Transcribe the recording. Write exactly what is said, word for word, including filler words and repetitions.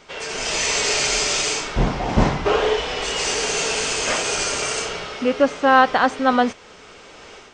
Dito sa taas naman